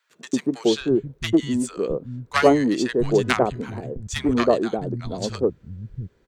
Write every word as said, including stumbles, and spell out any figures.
已经不是第一则关于一些国际大品牌进入到意大利然后撤